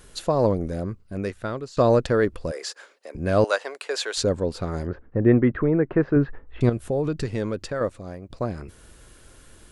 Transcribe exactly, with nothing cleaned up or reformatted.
following them, and they found a solitary place, and Nell let him kiss her several times, and in between the kisses she unfolded to him a terrifying plan.